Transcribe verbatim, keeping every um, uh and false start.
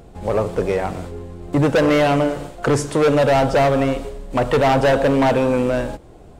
വളർത്തുകയാണ്. ഇത് തന്നെയാണ് ക്രിസ്തു എന്ന രാജാവിനെ മറ്റു രാജാക്കന്മാരിൽ നിന്ന്